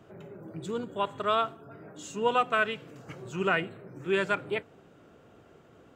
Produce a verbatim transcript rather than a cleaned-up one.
जुन पत्र सोह्र तारिक जुलाई दुई हजार एक